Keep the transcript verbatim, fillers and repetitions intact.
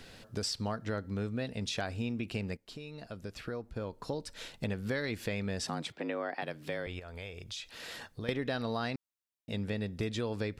the smart drug movement, and Shaheen became the king of the thrill pill cult and a very famous entrepreneur at a very young age. Later down the line, invented digital vapor